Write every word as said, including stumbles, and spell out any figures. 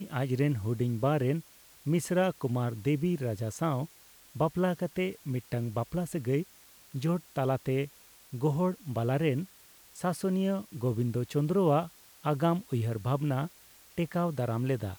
ᱟᱡᱨᱮᱱ ᱦᱩᱰᱤᱧ ᱵᱟ ᱨᱮᱱ ᱢᱤᱥᱨᱟ ᱠᱩᱢᱟᱨᱫᱮᱵᱤ ᱨᱟᱡᱟ ᱥᱟᱣ ᱵᱟᱯᱞᱟ ᱠᱟᱛᱮ ᱢᱤᱫᱴᱟᱝ ᱵᱟᱯᱞᱟ ᱥᱟᱹᱜᱟᱹᱭ ᱡᱳᱴ ᱛᱟᱞᱟᱛᱮ ᱜᱚᱦᱚᱲ ᱵᱟᱞᱟᱨᱮᱱ ᱥᱟᱥᱚᱱᱤᱭᱟᱹ ᱜᱳᱵᱤᱱᱫᱚ ᱪᱚᱱᱫᱨᱚ ᱟᱜ ᱟᱜᱟᱢ ᱩᱭᱦᱟᱹᱨ ᱵᱷᱟᱵᱽᱱᱟ ᱴᱮᱠᱟᱣ ᱫᱟᱨᱟᱢ ᱞᱮᱫᱟ ᱾